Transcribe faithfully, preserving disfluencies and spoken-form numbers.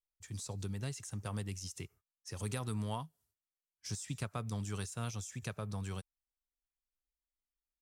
une sorte de médaille, c'est que ça me permet d'exister. C'est regarde-moi, je suis capable d'endurer ça, je suis capable d'endurer